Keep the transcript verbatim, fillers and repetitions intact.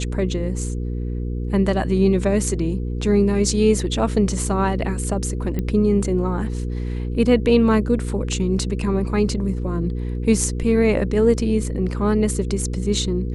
prejudice, and that at the university, during those years which often decide our subsequent opinions in life, it had been my good fortune to become acquainted with one whose superior abilities and kindness of disposition